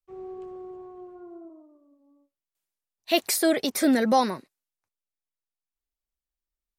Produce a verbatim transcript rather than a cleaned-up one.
Häxor i tunnelbanan.